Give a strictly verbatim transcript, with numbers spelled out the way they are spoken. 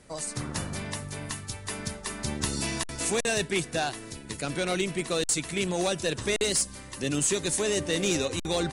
Fuera de pista, el campeón olímpico de ciclismo Walter Pérez denunció que fue detenido y golpeado